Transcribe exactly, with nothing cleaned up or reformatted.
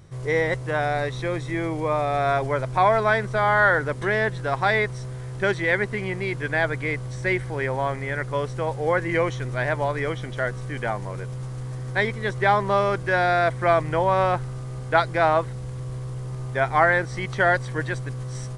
It uh, shows you uh, where the power lines are, the bridge, the heights. Tells you everything you need to navigate safely along the Intercoastal or the oceans. I have all the ocean charts too downloaded. Now you can just download uh, from N O A A dot gov the R N C charts for just the